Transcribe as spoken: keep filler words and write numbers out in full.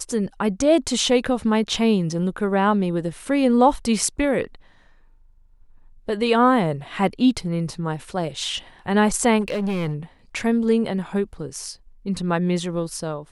instant, I dared to shake off my chains and look around me with a free and lofty spirit. But the iron had eaten into my flesh, and I sank again, trembling and hopeless, into my miserable self.